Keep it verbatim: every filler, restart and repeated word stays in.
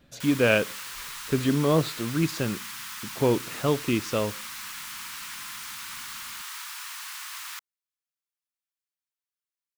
ask you that because your most recent, quote, healthy self